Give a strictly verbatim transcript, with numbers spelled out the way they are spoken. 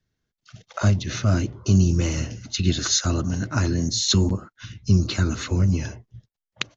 I defy any man to get a Solomon Islands sore in California.